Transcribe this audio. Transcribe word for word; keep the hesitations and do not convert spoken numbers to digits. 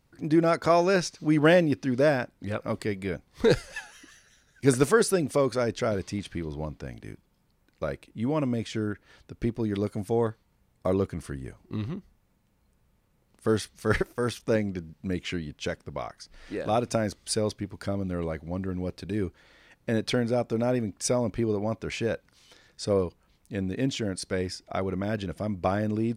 do not call list? We ran you through that. Yep. Okay, good. Because the first thing, folks, I try to teach people is one thing, dude. Like, you want to make sure the people you're looking for are looking for you. Mm-hmm. First, first, first thing to make sure you check the box. Yeah. A lot of times salespeople come and they're like wondering what to do. And it turns out they're not even selling people that want their shit. So in the insurance space, I would imagine if I'm buying leads